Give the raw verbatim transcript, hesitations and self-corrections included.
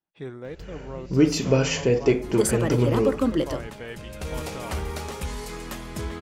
Which bus static to Cantonment Road? Por completo.